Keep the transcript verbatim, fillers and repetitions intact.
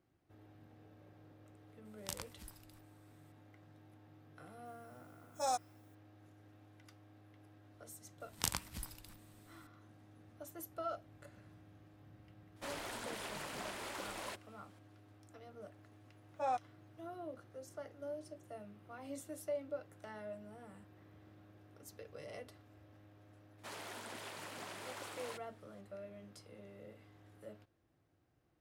Rude. Uh, what's this book? What's this book? Come on. Let me have a look. No, there's like loads of them. Why is the same book there and there? That's a bit weird. Let's be a rebel and go into the